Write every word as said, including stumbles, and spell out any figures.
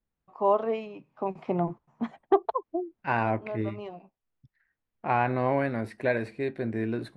corre y como que no, Ah, ok. no es lo mío. Ah, no, bueno, es claro, es que depende de los